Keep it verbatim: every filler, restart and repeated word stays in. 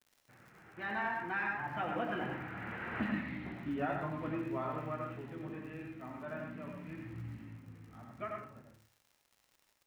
त्यांना ना असा वजला की या कंपनीत वारंवार छोटे मोठे जे कामगारांच्या बाबतीत अपघात होतात.